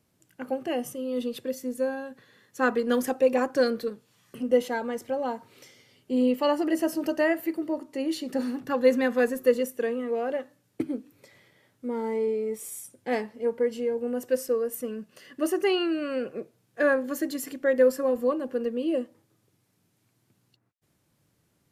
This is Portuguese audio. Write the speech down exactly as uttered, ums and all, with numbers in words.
acontecem e a gente precisa, sabe, não se apegar tanto, deixar mais pra lá. E falar sobre esse assunto até fica um pouco triste, então talvez minha voz esteja estranha agora. Mas, é, eu perdi algumas pessoas, sim. Você tem... Uh, você disse que perdeu o seu avô na pandemia?